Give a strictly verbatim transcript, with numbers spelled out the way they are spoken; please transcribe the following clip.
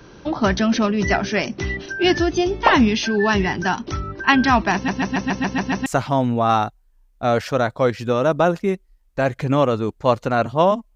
综合征收率缴税，月租金大于十五万元的，按照百分百سهام و شرکایش داره، بلکه در کنار از او پارتنرها